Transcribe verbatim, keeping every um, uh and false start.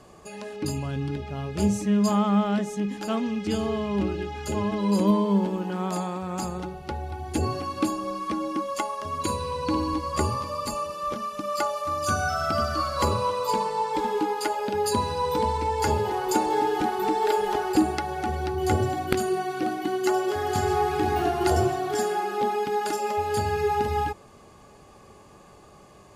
मन का विश्वास कमजोर होना,